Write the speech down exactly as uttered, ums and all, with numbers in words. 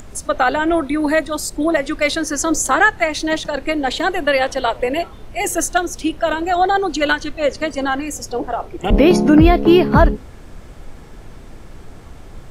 ਹਸਪਤਾਲਾਂ ਨੂੰ ਡਿਊ ਹੈ ਜੋ ਸਕੂਲ ਐਜੂਕੇਸ਼ਨ ਸਿਸਟਮ ਸਾਰਾ ਤੈਸ਼-ਨੈਸ਼ ਕਰਕੇ ਨਸ਼ਿਆਂ ਦੇ ਦਰਿਆ ਚਲਾਤੇ ਨੇ ਇਹ ਸਿਸਟਮਸ ਠੀਕ ਕਰਾਂਗੇ ਉਹਨਾਂ ਨੂੰ ਜੇਲਾਂ 'ਚ ਭੇਜ ਕੇ ਜਿਨ੍ਹਾਂ ਨੇ ਇਹ ਸਿਸਟਮ ਖਰਾਬ ਕੀਤਾ। ਦੇਸ਼ ਦੁਨੀਆ की हर